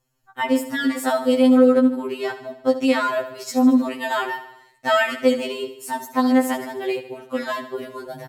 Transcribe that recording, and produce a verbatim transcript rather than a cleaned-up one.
അടിസ്ഥാന സൗകര്യങ്ങളോടും കൂടിയ മുപ്പത്തിയാറ് വിശ്രമ മുറികളാണ് താഴത്തെ നിലയിൽ സംസ്ഥാന സംഘങ്ങളെ ഉൾക്കൊള്ളാൻ ഒരുങ്ങുന്നത്.